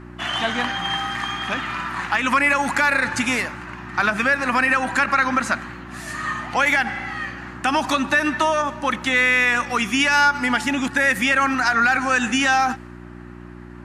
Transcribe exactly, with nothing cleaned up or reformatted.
¿Alguien? ¿Sí? Ahí los van a ir a buscar, chiquillos. A las de verde los van a ir a buscar para conversar. Oigan, estamos contentos porque hoy día, me imagino que ustedes vieron a lo largo del día